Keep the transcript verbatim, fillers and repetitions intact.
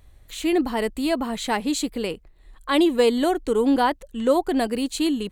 क्षीण भारतीय भाषाही शिकले आणि वेल्लोर तुरुंगात लोकनगरीची लिपी